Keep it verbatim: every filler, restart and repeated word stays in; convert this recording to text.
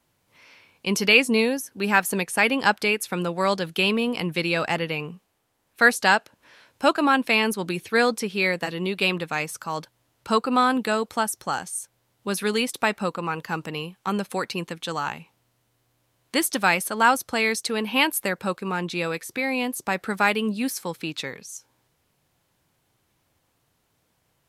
In today's news, we have some exciting updates from the world of gaming and video editing. First up, Pokémon fans will be thrilled to hear that a new game device called Pokémon Go Plus Plus was released by Pokémon Company on the fourteenth of July. This device allows players to enhance their Pokémon Go experience by providing useful features.